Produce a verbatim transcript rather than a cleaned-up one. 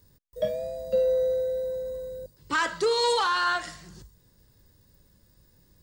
פתוח!